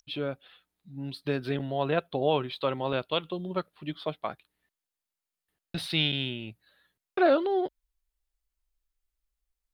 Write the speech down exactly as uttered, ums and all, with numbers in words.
seja um desenho mó aleatório, história mó aleatória, todo mundo vai confundir com o South Park. Assim, cara, eu não.